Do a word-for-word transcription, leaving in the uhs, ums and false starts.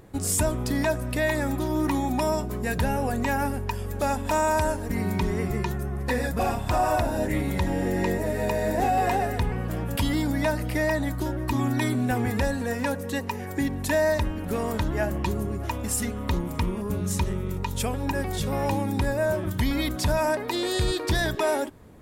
Sauti yake ya ngurumo yagawanya bahari, e bahari. Kiu yake ni kukulinda milele yote, mitego ya adui isikuvuse. Chonde chonde vita ije bado